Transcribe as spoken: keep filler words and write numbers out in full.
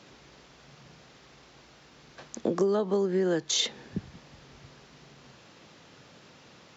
global village